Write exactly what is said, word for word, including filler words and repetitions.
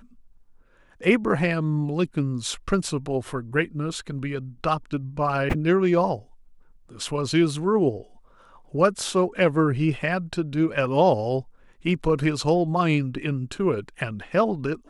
Abraham Lincoln's principle for greatness can be adopted by nearly all. This was his rule. Whatsoever he had to do at all, he put his whole mind into it and held it